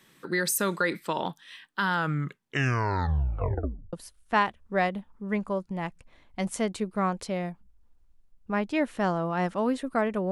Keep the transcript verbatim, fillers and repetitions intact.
We are so grateful. Um, fat, red, wrinkled neck, and said to Grantaire, "My dear fellow, I have always regarded a